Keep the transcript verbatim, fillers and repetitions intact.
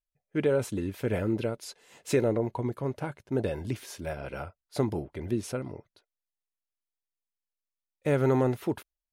hur deras liv förändrats sedan de kom i kontakt med den livslära som boken visar mot. Även om man fortfarande